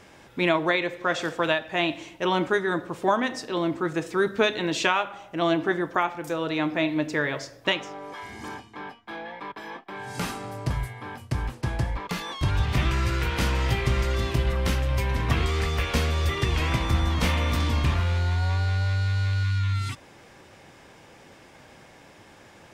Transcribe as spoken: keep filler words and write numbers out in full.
you know, rate of pressure for that paint. It'll improve your performance, it'll improve the throughput in the shop, and it'll improve your profitability on paint and materials. Thanks.